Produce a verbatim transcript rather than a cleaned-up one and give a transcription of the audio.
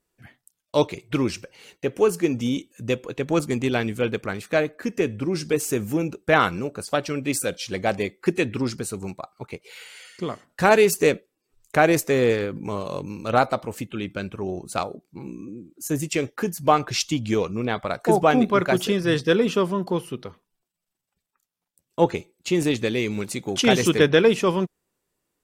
Ok, drujbe. Te poți gândi, de, te poți gândi la nivel de planificare câte drujbe se vând pe an, nu? Că se face un research legat de câte drujbe se vând pe an. Ok. Clar. Care este, care este uh, rata profitului pentru, sau să zicem câți bani câștig eu, nu neapărat. Câți o bani cumpăr cu cincizeci de lei și o vând cu o sută. Ok, cincizeci de lei înmulțit cu cinci sute care este... de lei și o vând